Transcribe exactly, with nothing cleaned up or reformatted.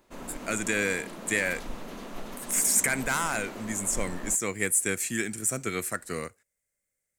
Also der, der Skandal um diesen Song ist doch jetzt der viel interessantere Faktor.